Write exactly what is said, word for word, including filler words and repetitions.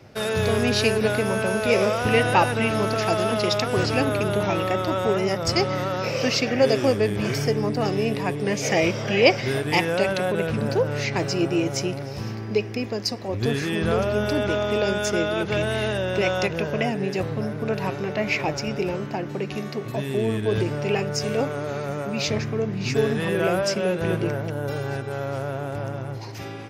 তো আমি সেগুলোকে মোটামুটি এবার ফুলের পাপড়ির মতো সাজানোর চেষ্টা করেছিলাম, কিন্তু হালকা তো পড়ে যাচ্ছে। তো সেগুলো দেখো এবার বিটসের মতো আমি ঢাকনার সাইড দিয়ে একটা একটা করে কিন্তু সাজিয়ে দিয়েছি। দেখতেই পাচ্ছ কত সুন্দর কিন্তু দেখতে লাগছে এগুলোকে। তো একটা একটা করে আমি যখন পুরো ঢাকনাটায় সাজিয়ে দিলাম, তারপরে কিন্তু অপূর্ব দেখতে লাগছিল, বিশ্বাস করো ভীষণ ভালো লাগছিল এগুলো দেখতে।